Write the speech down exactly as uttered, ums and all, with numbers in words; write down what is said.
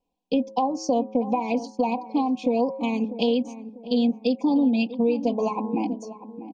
It also provides flood control and aids in economic redevelopment.